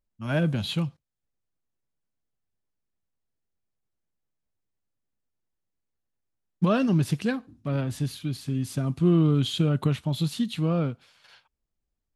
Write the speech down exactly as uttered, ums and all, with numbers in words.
Ouais, bien sûr. Ouais, non, mais c'est clair. Bah, c'est ce- c'est c'est un peu ce à quoi je pense aussi, tu vois.